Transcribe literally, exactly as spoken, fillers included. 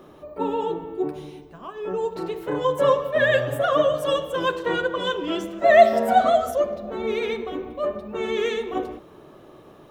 Kuckuck, da lugt die Frau zum Fenster aus und sagt, der Mann ist weg zu Haus und niemand und niemand.